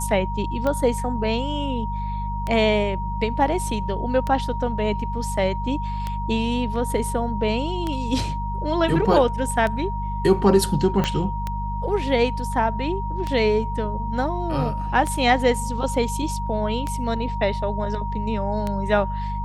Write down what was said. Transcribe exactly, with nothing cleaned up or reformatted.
sete. E vocês são bem, é, bem parecidos. O meu pastor também é tipo sete. E vocês são bem... Um lembra o outro, sabe? Eu pareço com o teu pastor? O jeito, sabe? O jeito. Não... Ah. Assim, às vezes vocês se expõem, se manifestam algumas opiniões...